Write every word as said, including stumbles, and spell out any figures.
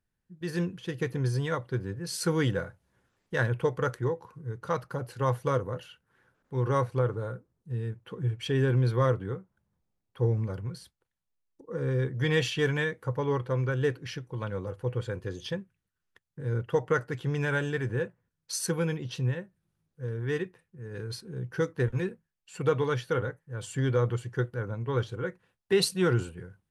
Bizim şirketimizin yaptığı dedi sıvıyla. Yani toprak yok. e, Kat kat raflar var. Bu raflarda e, to- e, şeylerimiz var diyor. Tohumlarımız. E, güneş yerine kapalı ortamda led ışık kullanıyorlar fotosentez için. E, topraktaki mineralleri de sıvının içine e, verip e, s- e, köklerini suda dolaştırarak, yani suyu daha doğrusu köklerden dolaştırarak besliyoruz diyor.